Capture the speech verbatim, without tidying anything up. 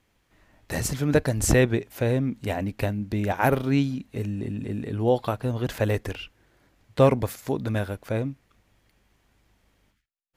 تحس الفيلم ده كان سابق، فاهم يعني، كان بيعري ال ال ال الواقع كده من غير فلاتر، ضربة في فوق دماغك، فاهم.